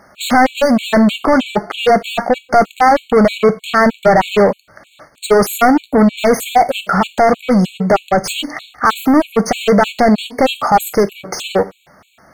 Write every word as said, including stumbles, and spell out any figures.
सार्वजनिकको लोकप्रियताको तत्काल पुनरुत्थान गरायो, जो सन् उन्नाइस सय एकहत्तरको युद्धपछि आफ्नो उचाइबाट निकै खस्केको थियो।